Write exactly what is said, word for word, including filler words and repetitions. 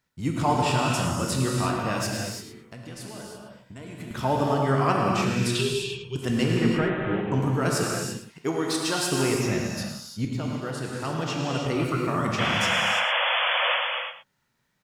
You call the shots on what's in your podcast, and guess what? Now you can call them on your auto insurance with the Name Your Price tool from Progressive. It works just the way it sounds. You tell Progressive how much you want to pay for car insurance,